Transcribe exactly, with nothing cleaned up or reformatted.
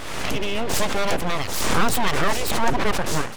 P D U, take over tomorrow. Also, how do you store the paper for?